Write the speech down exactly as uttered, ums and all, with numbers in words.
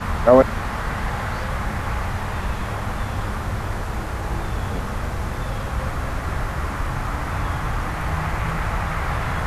Ah ouais.